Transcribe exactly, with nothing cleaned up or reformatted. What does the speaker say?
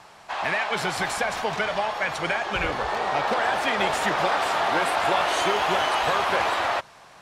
And that was a successful bit of offense with that maneuver. Uh, Corey, that's a unique suplex. Wrist flush suplex, perfect.